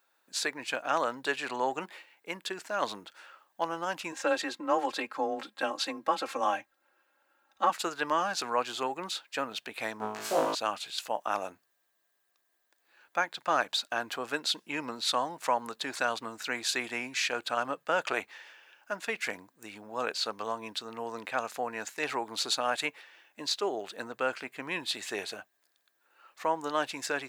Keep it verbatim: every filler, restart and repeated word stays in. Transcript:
signature Allen digital organ in two thousand on a nineteen thirties novelty called Dancing Butterfly. After the demise of Rogers organs, Jonas became a performance artist for Allen. Back to pipes and to a Vincent Newman song from the two thousand three C D Showtime at Berkeley, and featuring the Wurlitzer belonging to the Northern California Theatre Organ Society, installed in the Berkeley Community Theatre. From the nineteen thirty-three